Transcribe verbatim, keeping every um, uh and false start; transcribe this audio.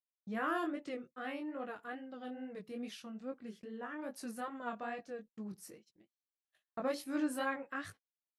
Ja, mit dem einen oder anderen, mit dem ich schon wirklich lange zusammenarbeite, duze ich mich. Aber ich würde sagen, ach